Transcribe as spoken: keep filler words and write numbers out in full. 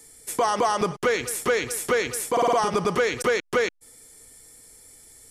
Bomb on the bass, bass, bass, bomb on the bass, bass, bass.